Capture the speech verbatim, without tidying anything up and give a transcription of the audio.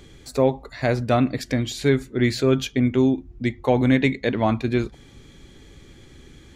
Stock has done extensive research into the cognitive advantages